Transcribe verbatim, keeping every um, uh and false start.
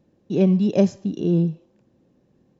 and D S T A